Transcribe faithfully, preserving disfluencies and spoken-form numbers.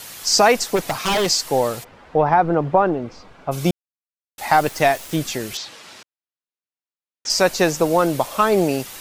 Sites with the highest score will have an abundance of these habitat features, such as the one behind me